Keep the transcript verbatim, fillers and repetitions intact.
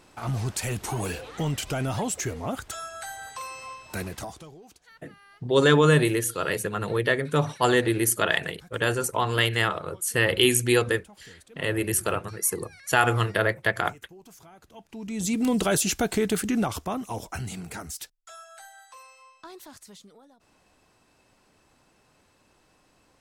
Am Hotelpool. Und deine Haustür macht? Deine Tochter ruft? বলে বলে release করাইছে, মানে ওইটা কিন্তু হলে রিলিজ করায় নাই, ওটা জাস্ট অনলাইনে হচ্ছে এইচবিও তে রিলিজ করানো হয়েছিল, চার ঘন্টার একটা কাট। Ob du die siebenunddreißig Pakete für die Nachbarn auch annehmen kannst. Einfach zwischen Urlaub